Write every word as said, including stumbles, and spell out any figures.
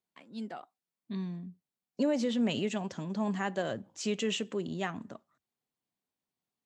反应的。嗯，因为其实每一种疼痛它的机制是不一样的。